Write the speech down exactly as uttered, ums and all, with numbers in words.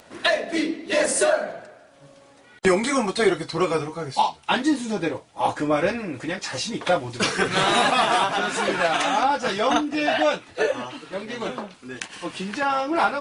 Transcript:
에이피 yes sir. 연기군부터 이렇게 돌아가도록 하겠습니다. 아, 앉은 순서대로. 아, 그 말은 그냥 자신 있다 모두가. 좋습니다. 자, 영재군. 아, 영재군. 네. 어, 긴장을 안 하고.